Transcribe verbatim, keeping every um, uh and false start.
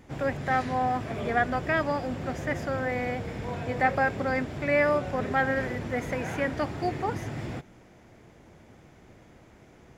Estamos llevando a cabo un proceso de etapa proempleo por más de seiscientos cupos